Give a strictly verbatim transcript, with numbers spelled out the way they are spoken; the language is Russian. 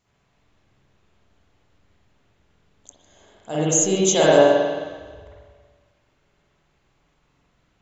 алексей чадов